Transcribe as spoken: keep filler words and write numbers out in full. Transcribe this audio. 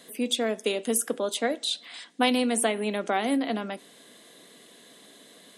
Future of the Episcopal Church. My name is Eileen O'Brien, and I'm a